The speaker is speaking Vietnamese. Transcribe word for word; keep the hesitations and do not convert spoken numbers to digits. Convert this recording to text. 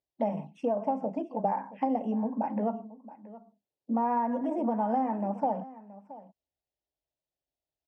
để chiều theo sở thích của bạn hay là ý muốn của bạn được. Mà những cái gì mà nó làm nó phải